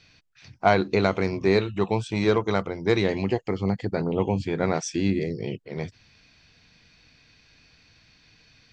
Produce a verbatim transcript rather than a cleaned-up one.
Al- el aprender, yo considero que el aprender, y hay muchas personas que también lo consideran así en, en, en